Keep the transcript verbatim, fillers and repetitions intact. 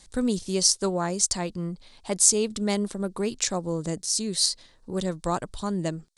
Prometheus, the wise Titan, had saved men from a great trouble that Zeus would have brought upon them.